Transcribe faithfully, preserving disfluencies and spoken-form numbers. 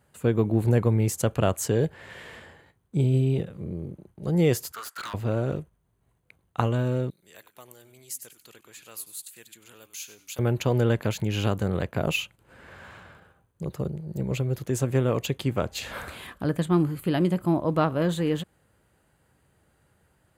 swojego głównego miejsca pracy i no nie jest to zdrowe, ale jak pan minister któregoś razu stwierdził, że lepszy przemęczony lekarz niż żaden lekarz, no to nie możemy tutaj za wiele oczekiwać. Ale też mam chwilami taką obawę, że jeżeli